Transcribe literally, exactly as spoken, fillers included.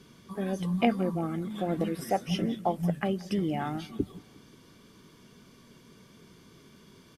Thank everyone for the reception of the idea.